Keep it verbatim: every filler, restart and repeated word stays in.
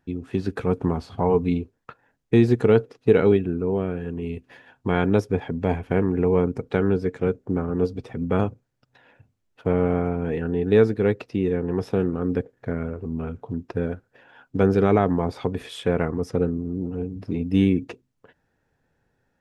وفي ذكريات مع صحابي. في ذكريات كتير قوي اللي هو يعني مع الناس بتحبها، فاهم؟ اللي هو انت بتعمل ذكريات مع ناس بتحبها. ف يعني ليا ذكريات كتير. يعني مثلا عندك آه، لما كنت بنزل ألعب مع أصحابي في الشارع مثلا. دي, دي